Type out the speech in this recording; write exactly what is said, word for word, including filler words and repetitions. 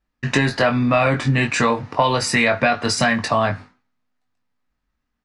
introduced a mode-neutral policy about the same time.